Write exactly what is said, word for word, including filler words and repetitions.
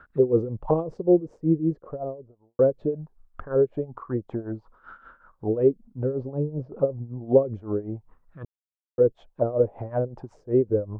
It was impossible to see these crowds of wretched, perishing creatures, late nurslings of luxury, and stretch out a hand to save them